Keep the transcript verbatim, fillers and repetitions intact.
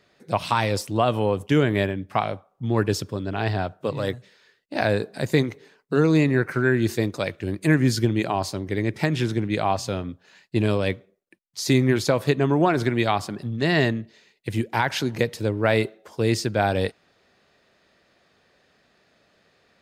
the highest level of doing it and probably more discipline than I have. But yeah. like, yeah, I think early in your career, you think like doing interviews is going to be awesome. Getting attention is going to be awesome. You know, like seeing yourself hit number one is going to be awesome. And then if you actually get to the right place about it,